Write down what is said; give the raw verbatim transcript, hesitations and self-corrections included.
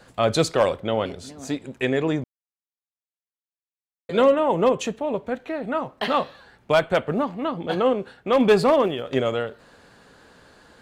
Uh, just garlic, no onions. No See, in Italy... No, no, no, cipolla, perché? No, no. Black pepper, no, no, non, non bisogna. You know, they're...